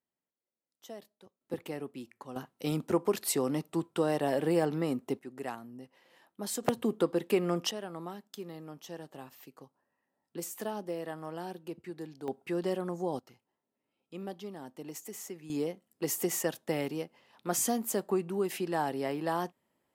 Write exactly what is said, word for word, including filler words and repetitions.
Certo, perché ero piccola e in proporzione tutto era realmente più grande, ma soprattutto perché non c'erano macchine e non c'era traffico. Le strade erano larghe più del doppio ed erano vuote. Immaginate le stesse vie, le stesse arterie, ma senza quei due filari ai lati